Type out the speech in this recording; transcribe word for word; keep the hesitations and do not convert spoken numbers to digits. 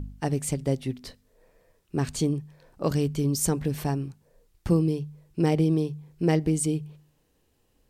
avec celle d'adulte. Martine aurait été une simple femme, paumée, mal aimée, mal baisée,